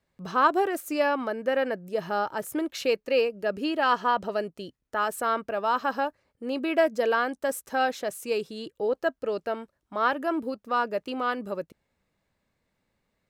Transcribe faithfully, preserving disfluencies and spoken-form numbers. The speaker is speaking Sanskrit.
भाभरस्य मन्दरनद्यः अस्मिन् क्षेत्रे गभीराः भवन्ति, तासां प्रवाहः निबिड जलान्तस्थशस्यैः ओतप्रोतं मार्गं भूत्वा गतिमान् भवति।